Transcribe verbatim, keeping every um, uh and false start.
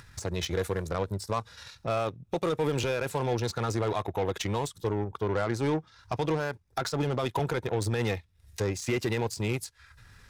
zásadnejších reforiem zdravotníctva. Poprvé poviem, že reformou už dneska nazývajú akúkoľvek činnosť, ktorú, ktorú realizujú. A po druhé, ak sa budeme baviť konkrétne o zmene tej siete nemocníc,